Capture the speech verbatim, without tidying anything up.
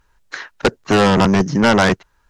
En fait, euh, la Médina, elle a été